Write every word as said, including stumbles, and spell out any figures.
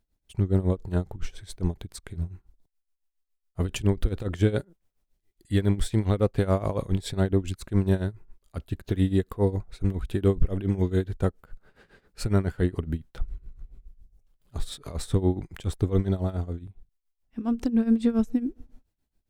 začnu věnovat nějak už systematicky. No. A většinou to je tak, že je nemusím hledat já, ale oni si najdou vždycky mě a ti, kteří jako se mnou chtějí doopravdy mluvit, tak se nenechají odbít. A, a jsou často velmi naléhaví. Já mám ten dojem, že vlastně